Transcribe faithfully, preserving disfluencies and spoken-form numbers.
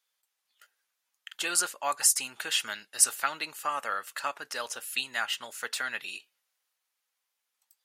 Joseph Augustine Cushman is a founding father of Kappa Delta Phi National Fraternity.